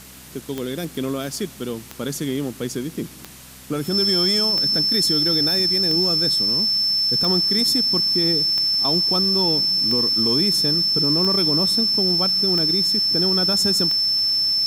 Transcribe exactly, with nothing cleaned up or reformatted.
el Coco Legrand, que no lo va a decir, pero parece que vivimos en países distintos. La región del Biobío está en crisis, yo creo que nadie tiene dudas de eso, ¿no? Estamos en crisis porque, aun cuando lo, lo dicen, pero no lo reconocen como parte de una crisis, tenemos una tasa de desempleo